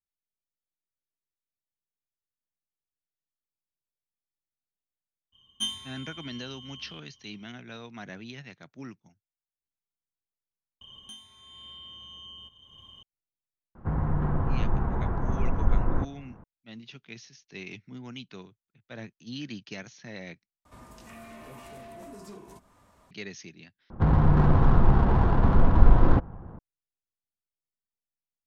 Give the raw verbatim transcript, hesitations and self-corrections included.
Me han recomendado mucho este y me han hablado maravillas de Acapulco. Y Acapulco, Cancún, me han dicho que es este es muy bonito, es para ir y quedarse. Quiere decir ya.